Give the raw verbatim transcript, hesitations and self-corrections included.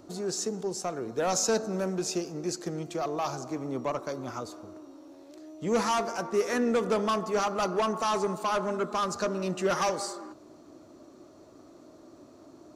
gives you a simple salary. There are certain members here in this community, Allah has given you barakah in your household. You have, at the end of the month, you have like one thousand five hundred pounds coming into your house.